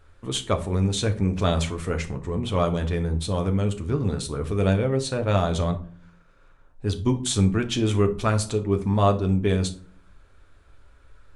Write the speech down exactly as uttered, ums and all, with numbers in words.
A scuffle in the second-class refreshment room, so I went in and saw the most villainous loafer that I've ever set eyes on. His boots and breeches were plastered with mud and beers.